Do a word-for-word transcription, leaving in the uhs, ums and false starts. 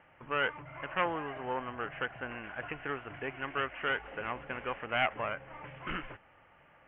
But it probably was a low number of tricks, and I think there was a big number of tricks, and I was going to go for that, but